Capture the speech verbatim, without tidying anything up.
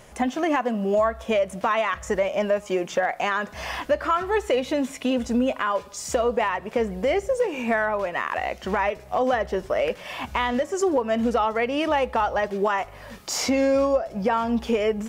potentially having more kids by accident in the future. And the conversation skeeved me out so bad because this is a heroin addict, right? Allegedly. And this is a woman who's already like got like what, two young kids